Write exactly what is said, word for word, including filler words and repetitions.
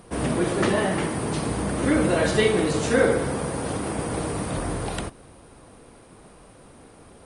which would then prove that our statement is true.